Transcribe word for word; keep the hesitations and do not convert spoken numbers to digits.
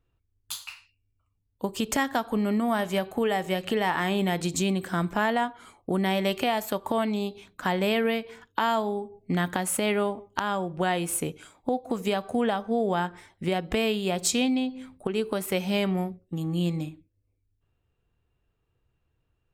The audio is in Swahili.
Ukitaka kununua vyakula vya kila aina jijini Kampala, unaelekea sokoni Kalere au Nakasero au Bwaise. Huku vyakula huwa vya bei ya chini kuliko sehemu nyingine.